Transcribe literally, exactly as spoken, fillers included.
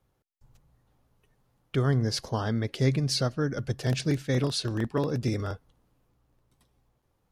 During this climb, McKagan suffered a potentially fatal cerebral edema.